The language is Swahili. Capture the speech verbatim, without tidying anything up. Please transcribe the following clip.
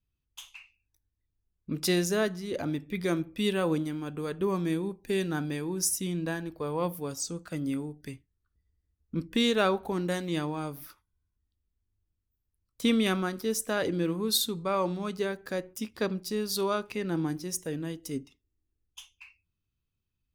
Mchezaji amepiga mpira wenye madoadoa meupe na meusi ndani kwa wavu wa soka nyeupe. Mpira uko ndani ya wavu. Timu ya Manchester imeruhusu bao moja katika mchezo wake na Manchester United.